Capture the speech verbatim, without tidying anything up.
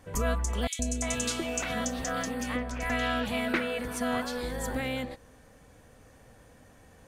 Brooklyn, me, girl, hand me the touch, spraying.